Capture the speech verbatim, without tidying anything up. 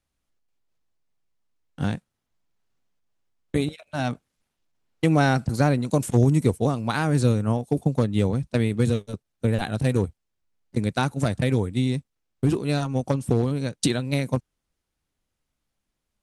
Đấy. Tuy nhiên là, nhưng mà thực ra thì những con phố như kiểu phố Hàng Mã bây giờ nó cũng không còn nhiều ấy, tại vì bây giờ thời đại nó thay đổi thì người ta cũng phải thay đổi đi ấy. Ví dụ như một con phố, chị đang nghe con